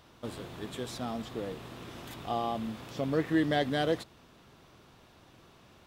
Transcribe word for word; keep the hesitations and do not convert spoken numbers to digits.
It just sounds great. Um, so Mercury Magnetics.